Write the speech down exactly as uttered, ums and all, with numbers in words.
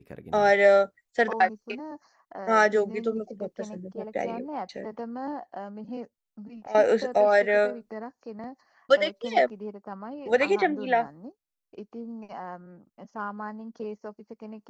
කරගෙන और යනවා. सरदार ඔව් के නිපුණ हाँ जोगी तो मेरे को बहुत විවිධ पसंद है, बहुत කියලා प्यारी है කියන්නේ पिक्चर। ඇත්තටම අ, මෙහි और විශිෂ්ට उस और දෘෂ්ටියකට විතරක් එන वो අ, देखिए කෙනෙක් විදිහට තමයි वो देखिए चमकीला हඳුන්වන්නේ. ඉතින් අම්, සාමාන්‍යයෙන් කේස් ඔෆිසර් කෙනෙක්